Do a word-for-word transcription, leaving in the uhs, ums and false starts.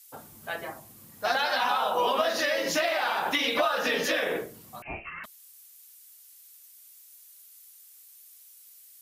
大家好，大家好，我们是谢雅地瓜子士。